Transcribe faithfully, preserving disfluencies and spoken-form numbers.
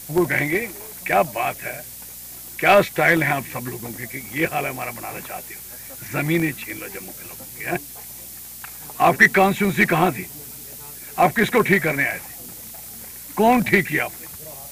वो कहेंगे क्या बात है, क्या स्टाइल है आप सब लोगों के, कि ये हाल हमारा बनाना चाहते हो, जमीनें छीन लो जम्मू के लोगों की। है आपकी कॉन्स्टिट्यूंसी कहाँ थी, आप किसको ठीक करने आए थे, कौन ठीक किया आपने?